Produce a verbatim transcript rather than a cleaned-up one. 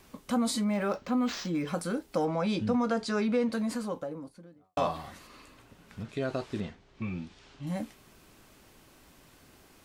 楽しめる楽しいはずと思い、うん、友達をイベントに誘ったりもする。ああ、抜け当たってるやん。うん。ね。